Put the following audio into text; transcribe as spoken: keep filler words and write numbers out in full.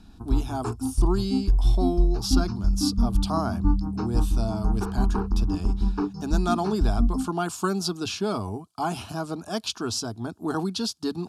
We have three whole segments of time with uh, with Patrick today. And then not only that, but for my friends of the show, I have an extra segment where we just didn't